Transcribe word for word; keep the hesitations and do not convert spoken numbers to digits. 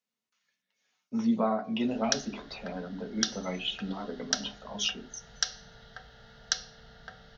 Sie war Generalsekretärin der Österreichischen Malergemeinschaft Auschwitz.